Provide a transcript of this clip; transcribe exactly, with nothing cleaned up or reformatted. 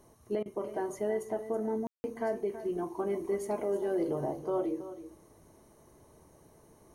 La importancia de esta forma musical declinó con el desarrollo del oratorio.